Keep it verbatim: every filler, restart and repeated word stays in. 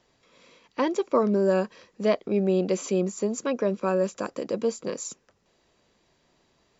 And a formula that remained the same since my grandfather started the business.